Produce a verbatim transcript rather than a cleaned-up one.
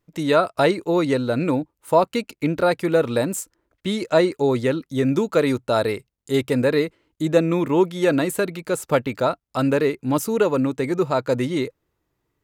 ತಿಯ IOL ಅನ್ನು phakic intraocular lens, PIOL ಎಂದೂ ಕರೆಯುತ್ತಾರೆ, ಏಕೆಂದರೆ ಇದನ್ನು ರೋಗಿಯ ನೈಸರ್ಗಿಕ ಸ್ಫಟಿಕ ಅಂದರೆ ಮಸೂರವನ್ನು ತೆಗೆದುಹಾಕದೆಯೇ